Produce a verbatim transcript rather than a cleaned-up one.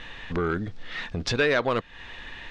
Berg, and today I want to